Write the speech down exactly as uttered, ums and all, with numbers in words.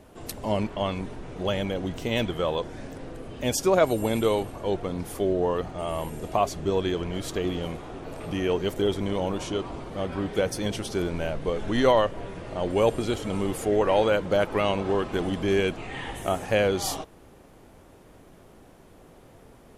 on on land that we can develop, and still have a window open for um, the possibility of a new stadium deal if there's a new ownership uh, group that's interested in that. But we are uh, well positioned to move forward. All that background work that we did uh, has